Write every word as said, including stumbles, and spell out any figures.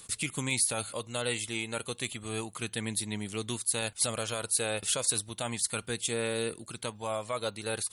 W kilku miejscach odnaleźli narkotyki, były ukryte m.in. w lodówce, w zamrażarce, w szafce z butami, w skarpecie ukryta była waga dealerska.